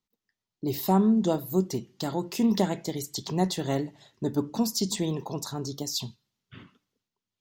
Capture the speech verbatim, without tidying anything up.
Les femmes doivent voter car aucune caractéristique naturelle ne peut constituer une contre-indication.